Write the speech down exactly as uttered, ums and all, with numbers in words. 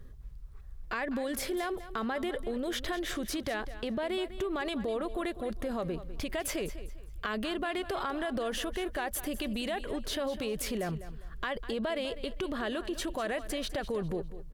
আর বলছিলাম আমাদের অনুষ্ঠান সূচিটা এবারে একটু মানে বড় করে করতে হবে, ঠিক আছে? আগের বারে তো আমরা দর্শকের কাছ থেকে বিরাট উৎসাহ পেয়েছিলাম, আর এবারে একটু ভালো কিছু করার চেষ্টা করব।